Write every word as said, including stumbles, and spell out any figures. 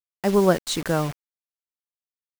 I will let you go.